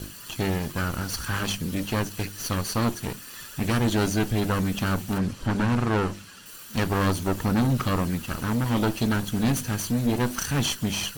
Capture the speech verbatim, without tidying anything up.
که در از خشم یکی از احساساته، اگر اجازه پیدا میکرد اون هنر رو ابراز بکنه اون کارو میکرد، اما حالا که نتونست تصمیم گرفت خشمش